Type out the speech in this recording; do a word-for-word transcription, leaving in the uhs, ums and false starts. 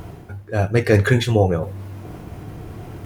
เอ่อไม่เกินครึ่งชั่วโมงเดี๋ยว